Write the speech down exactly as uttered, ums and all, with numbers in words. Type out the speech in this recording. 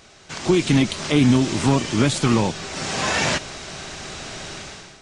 Koekenik één nul voor Westerlo.